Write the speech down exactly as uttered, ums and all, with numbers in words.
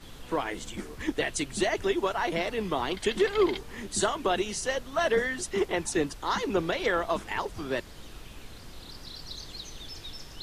Surprised you. That's exactly what I had in mind to do. Somebody said letters, and since I'm the mayor of Alphabet